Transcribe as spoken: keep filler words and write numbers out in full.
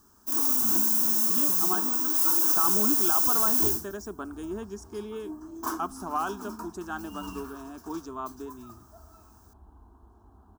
तो पता है ये हमारी मतलब सामूहिक लापरवाही एक तरह से बन गई है, जिसके लिए अब सवाल जब पूछे जाने बंद हो गए हैं, कोई जवाब दे नहीं है।